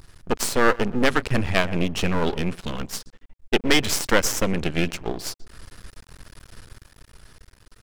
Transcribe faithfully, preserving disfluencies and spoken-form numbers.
but, sir, it never can have any general influence. It may distress some individuals.